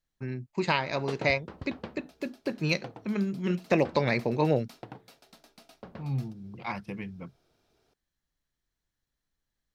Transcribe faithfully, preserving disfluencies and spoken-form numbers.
อืม ผู้ชายเอามือแทง อย่างเงี้ย แล้วมัน มันตลกตรงไหน ผมก็งง อืม อาจจะเป็นแบบ